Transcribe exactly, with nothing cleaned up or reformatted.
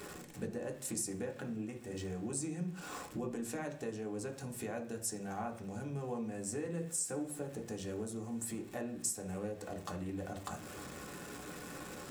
بدأت في سباق لتجاوزهم، وبالفعل تجاوزتهم في عدة صناعات مهمة، وما زالت سوف تتجاوزهم في السنوات القليلة القادمة.